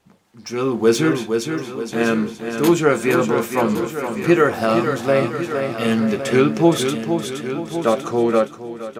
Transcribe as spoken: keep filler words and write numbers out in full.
Drill Wizard, Wizard, um, those are available from Peter Helmsley in the toolpost dot co dot uk.